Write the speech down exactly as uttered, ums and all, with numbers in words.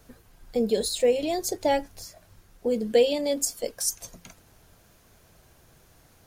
And the Australians attacked with bayonets fixed.